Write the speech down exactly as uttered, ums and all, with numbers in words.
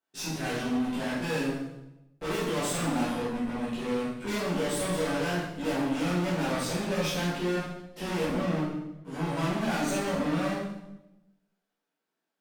کسی ترجمه میکرده با یه داستان برخورد میکنه که توی اون داستان ظاهرا یهودیان یه مراسمی داشتن که طی اون روحانی اعظم اونا